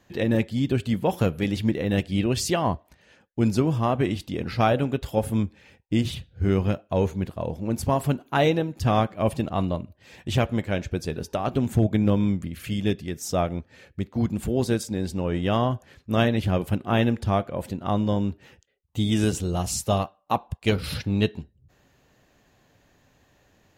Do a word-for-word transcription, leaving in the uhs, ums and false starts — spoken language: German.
Mit Energie durch die Woche will ich mit Energie durchs Jahr. Und so habe ich die Entscheidung getroffen, ich höre auf mit Rauchen. Und zwar von einem Tag auf den anderen. Ich habe mir kein spezielles Datum vorgenommen, wie viele, die jetzt sagen, mit guten Vorsätzen ins neue Jahr. Nein, ich habe von einem Tag auf den anderen dieses Laster abgeschnitten.